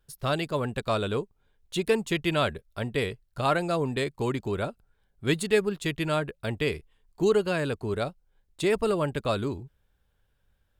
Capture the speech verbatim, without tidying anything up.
స్థానిక వంటకాలలో చికెన్ చెట్టినాడ్ అంటే కారంగా ఉండే కోడి కూర, వెజిటేబుల్ చెట్టినాడ్ అంటే కూరగాయల కూర, చేపల వంటకాలు.